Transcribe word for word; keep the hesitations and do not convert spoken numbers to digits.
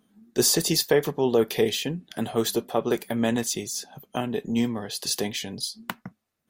The city's favorable location and host of public amenities have earned it numerous distinctions.